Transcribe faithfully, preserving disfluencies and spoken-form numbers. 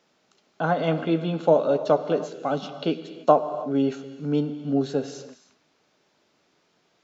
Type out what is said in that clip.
I am craving for a Chocolate Sponge Cake Topped with Mint Mousses